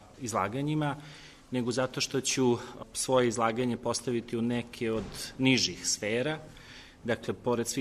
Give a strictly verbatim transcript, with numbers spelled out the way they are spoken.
izlaganjima, nego zato što ću svoje izlaganje postaviti u neke od nižih sfera. Dakle, pored svih